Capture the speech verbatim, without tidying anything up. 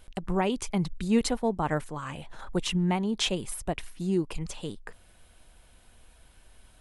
a bright and beautiful butterfly, which many chase but few can take.